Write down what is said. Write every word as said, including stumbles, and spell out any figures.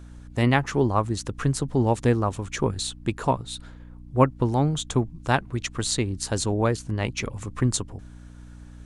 Their natural love is the principle of their love of choice, because what belongs to that which precedes has always the nature of a principle.